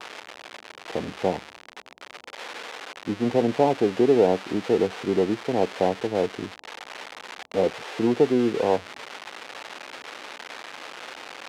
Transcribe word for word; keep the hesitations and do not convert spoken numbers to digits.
Kommentar. I sin kommentar til dette værk udtaler Srila Vishwanath Chakravarti, at Shrutadev og